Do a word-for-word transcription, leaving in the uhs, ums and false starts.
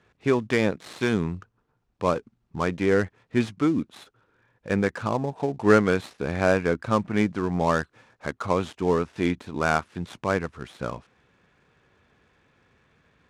He'll dance soon, but, my dear, his boots." And the comical grimace that had accompanied the remark had caused Dorothy to laugh in spite of herself.